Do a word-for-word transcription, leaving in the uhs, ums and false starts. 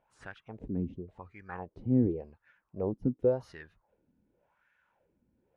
such information for humanitarian, not subversive.